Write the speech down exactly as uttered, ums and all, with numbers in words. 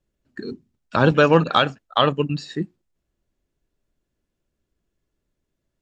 عارف بقى برضه، عارف عارف برضه نفسي في إيه؟